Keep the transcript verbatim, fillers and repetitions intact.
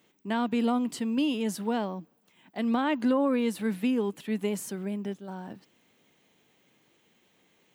now belong to me as well, and my glory is revealed through their surrendered lives.